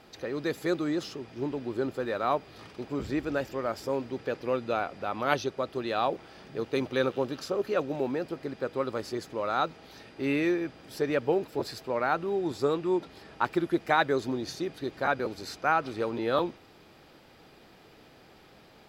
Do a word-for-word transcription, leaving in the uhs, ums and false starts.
Eu defendo isso junto ao governo federal, inclusive na exploração do petróleo da, da margem equatorial. Eu tenho plena convicção que em algum momento aquele petróleo vai ser explorado e seria bom que fosse explorado usando aquilo que cabe aos municípios, que cabe aos estados e à União.